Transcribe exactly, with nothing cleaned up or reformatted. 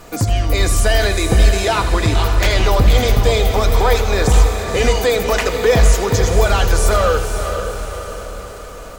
Insanity, mediocrity, and on anything but greatness, anything but the best, which is what I deserve.